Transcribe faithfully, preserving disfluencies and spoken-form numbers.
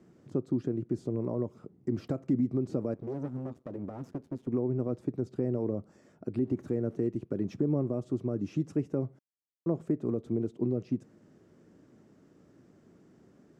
so zuständig bist, sondern auch noch im Stadtgebiet Münsterwald mehr Sachen machst. Bei den Baskets bist du, glaube ich, noch als Fitnesstrainer oder Athletiktrainer tätig. Bei den Schwimmern warst du es mal, die Schiedsrichter noch fit oder zumindest unseren Schiedsrichter.